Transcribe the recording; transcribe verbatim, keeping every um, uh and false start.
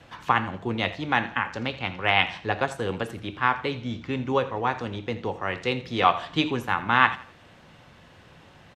ฟันของคุณเนี่ยที่มันอาจจะไม่แข็งแรงแล้วก็เสริมประสิทธิภาพได้ดีขึ้นด้วยเพราะว่าตัวนี้เป็นตัวคอลลาเจนเพียวที่คุณสามารถ